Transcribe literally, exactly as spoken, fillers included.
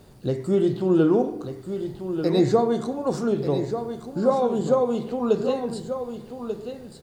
Le chiudi tu le lung, le chiudi tu le lung, e ne giovi come uno flutto, e ne giovi come giovi, giovi tu le tenze, giovi tu le tenze.